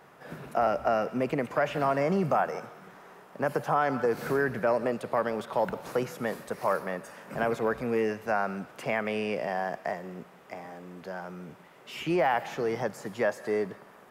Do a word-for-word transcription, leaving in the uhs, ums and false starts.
uh, uh, make an impression on anybody. And at the time, the career development department was called the placement department. And I was working with um, Tammy, uh, and, and um, she actually had suggested